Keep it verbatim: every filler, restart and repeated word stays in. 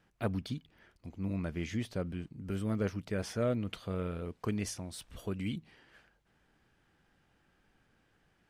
abouti. Donc nous, on avait juste à be- besoin d'ajouter à ça notre euh, connaissance produit.